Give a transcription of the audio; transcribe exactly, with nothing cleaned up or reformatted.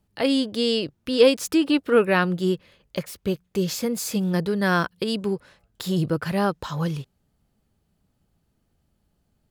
ꯑꯩꯒꯤ ꯄꯤ. ꯑꯩꯆ. ꯗꯤ. ꯒꯤ ꯄ꯭ꯔꯣꯒ꯭ꯔꯥꯝꯒꯤ ꯑꯦꯛꯁꯄꯦꯛꯇꯦꯁꯟꯁꯤꯡ ꯑꯗꯨꯅ ꯑꯩꯕꯨ ꯀꯤꯕ ꯈꯔ ꯐꯥꯎꯍꯜꯂꯤ ꯫